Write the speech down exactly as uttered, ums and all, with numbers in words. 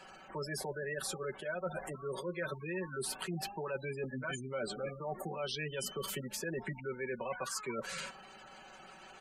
poser son derrière sur le cadre et de regarder le sprint pour la deuxième image, d'encourager Jasper Philipsen et puis de lever les bras parce que